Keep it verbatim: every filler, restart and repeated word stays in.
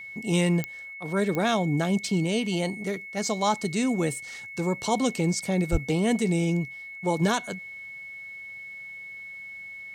in right around nineteen eighty. And there, that's a lot to do with the Republicans kind of abandoning, well, not